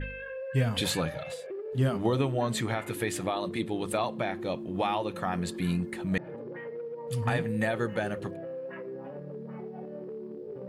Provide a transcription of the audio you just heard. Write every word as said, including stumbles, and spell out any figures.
Yeah. Just like us. Yeah. We're the ones who have to face the violent people without backup while the crime is being committed. Mm-hmm. I've never been a proponent